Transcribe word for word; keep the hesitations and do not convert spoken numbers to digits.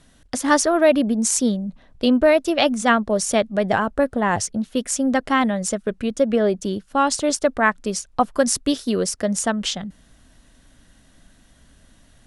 As has already been seen, the imperative example set by the upper class in fixing the canons of reputability fosters the practice of conspicuous consumption.